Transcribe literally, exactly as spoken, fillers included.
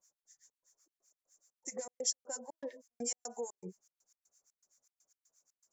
Ты говоришь алкоголь, не огонь.